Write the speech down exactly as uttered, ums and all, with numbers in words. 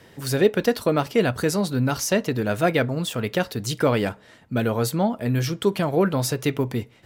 Vous avez peut-être remarqué la présence de Narset et de la Vagabonde sur les cartes d'Ikoria. Malheureusement, elles ne jouent aucun rôle dans cette épopée.